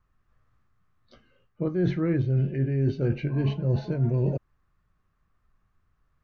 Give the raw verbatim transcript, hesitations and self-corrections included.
For this reason, it is a traditional symbol of